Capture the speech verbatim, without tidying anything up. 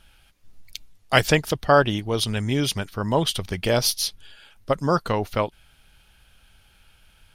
I think the party was an amusement for most of the guests, but Mirko felt